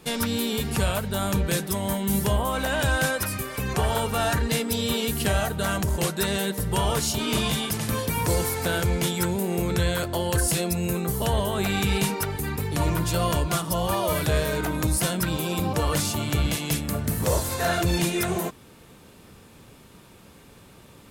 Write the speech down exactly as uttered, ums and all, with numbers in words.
نمی کردم به دنبالت، باور نمی کردم خودت باشی. گفتم میون آسمون هایی، اینجا محال رو زمین باشی. گفتم میون